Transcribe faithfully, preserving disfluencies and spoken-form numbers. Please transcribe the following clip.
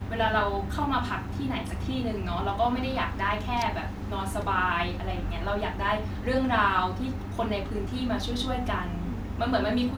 เวลาเราเข้ามาพักที่ไหนสักที่หนึ่งเนาะเราก็ไม่ได้อยากได้แค่แบบนอนสบายอะไรอย่างเงี้ยเราอยากได้เรื่องราวที่คนในพื้นที่มาช่วยๆกันมันเหมือนมันมี